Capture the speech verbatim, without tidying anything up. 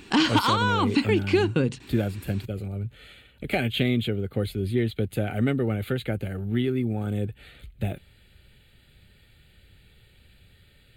Oh, very and, um, good. twenty ten, twenty eleven. It kind of changed over the course of those years, but uh, I remember when I first got there, I really wanted that